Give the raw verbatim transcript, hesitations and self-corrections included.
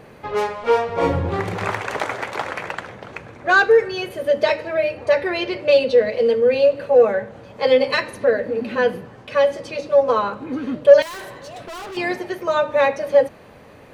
Robert Meese is a decora- decorated major in the Marine Corps and an expert in cons- constitutional law. The last twelve years of his law practice has